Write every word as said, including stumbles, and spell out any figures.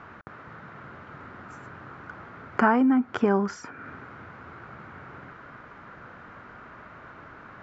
тайна келлс